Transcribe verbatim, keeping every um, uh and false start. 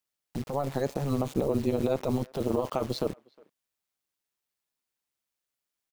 طبعا الحاجات اللي احنا قلناها في الأول دي لا تمت للواقع بصلة.